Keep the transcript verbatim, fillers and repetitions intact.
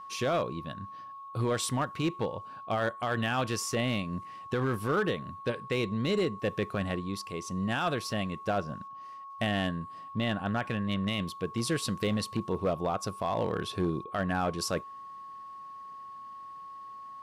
show even, who are smart people, are are now just saying, they're reverting. That they admitted that Bitcoin had a use case, and now they're saying it doesn't. And man, I'm not going to name names, but these are some famous people who have lots of followers who are now just like,